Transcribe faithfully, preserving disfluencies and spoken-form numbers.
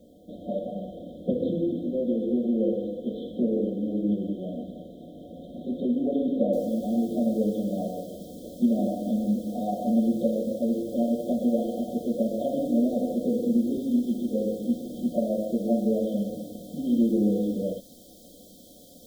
But two very rigorous experience really began. So what do you say? I mean, I'm kind of raising that, you know, and, uh, and then you said, I was something like, I think that everything else, because it was just easy to go too far to one direction, really rigorous.